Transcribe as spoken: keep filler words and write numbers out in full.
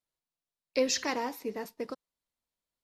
Euskaraz idazteko